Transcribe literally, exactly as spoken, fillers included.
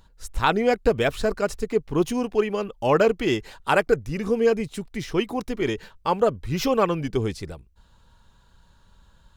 স্থানীয় একটা ব্যবসার কাছ থেকে প্রচুর পরিমাণ অর্ডার পেয়ে আর একটা দীর্ঘমেয়াদী চুক্তি সই করতে পেরে আমরা ভীষণ আনন্দিত হয়েছিলাম।